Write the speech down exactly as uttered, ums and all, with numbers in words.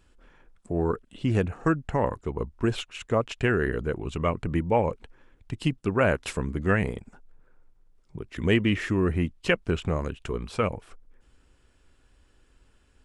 for he had heard talk of a brisk Scotch terrier that was about to be bought to keep the rats from the grain. But you may be sure he kept this knowledge to himself.